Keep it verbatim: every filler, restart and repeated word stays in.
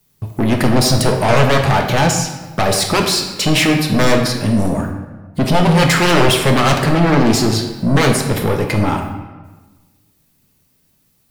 where you can listen to all of our podcasts, buy scripts, t-shirts, mugs, and more. You can even hear trailers from our upcoming releases months before they come out.